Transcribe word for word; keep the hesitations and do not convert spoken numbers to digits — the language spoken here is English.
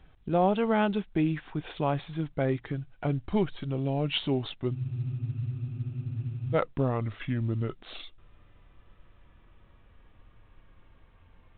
Lard a round of beef with slices of bacon and put in a large saucepan. Let brown a few minutes.